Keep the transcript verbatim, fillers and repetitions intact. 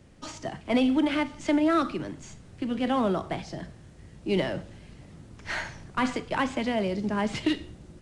And then you wouldn't have so many arguments. People get on a lot better, you know. I said, I said earlier, didn't I? I said,